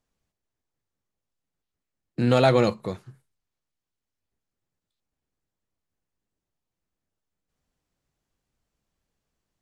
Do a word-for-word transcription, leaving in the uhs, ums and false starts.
No la conozco.